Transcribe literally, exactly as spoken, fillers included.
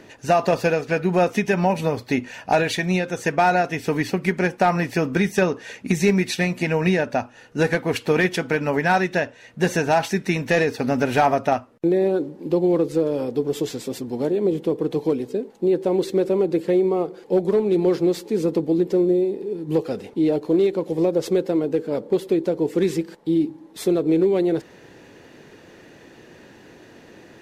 Затоа се разгледуваат сите можности, а решенијата се бараат и со високи представници од Брисел и земји членки на Унијата, за како што рече пред новинарите, да се заштити интересот на државата. Не договорот за добрососедство со Бугарија, меѓутоа протоколите, ние таму сметаме дека има огромни можности за дополнителни блокади. И ако ние како влада сметаме дека постои таков ризик и со надминување на